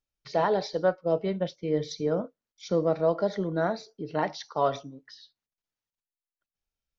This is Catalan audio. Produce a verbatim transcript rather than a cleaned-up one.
realitzar la seva pròpia investigació sobre roques lunars i raigs còsmics.